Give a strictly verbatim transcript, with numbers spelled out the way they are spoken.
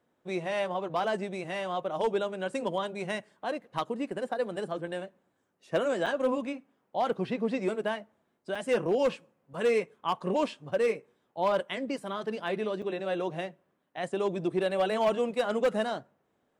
भी हैं, वहां पर बालाजी भी हैं, वहां पर अहोबिलम में नरसिंह भगवान भी हैं। अरे ठाकुर जी कितने सारे मंदिर साउथ इंडिया में, शरण में जाएं प्रभु की और खुशी खुशी जीवन बिताएं। तो ऐसे रोष भरे, आक्रोश भरे और एंटी सनातनी आइडियोलॉजी को लेने वाले लोग हैं, ऐसे लोग भी दुखी रहने वाले हैं। और जो उनके अनुगत है ना,